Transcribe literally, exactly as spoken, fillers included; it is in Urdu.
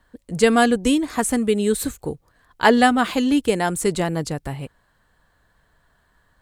جمال الدین حسن بن یوسف کو علامہ حلی کے نام سے جانا جاتا ہے۔